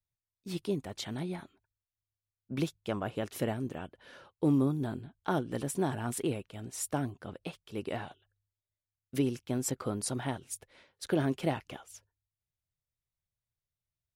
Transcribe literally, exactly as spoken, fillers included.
gick inte att känna igen. Blicken var helt förändrad och munnen alldeles nära hans egen stank av äcklig öl. Vilken sekund som helst skulle han kräkas.